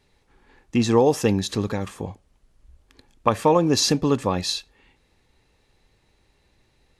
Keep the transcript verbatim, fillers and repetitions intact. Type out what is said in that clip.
These are all things to look out for. By following this simple advice,